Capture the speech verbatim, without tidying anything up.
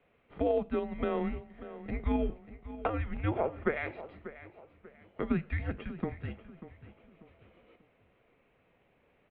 fall down the mountain and go, I don't even know how fast, maybe like three hundred something.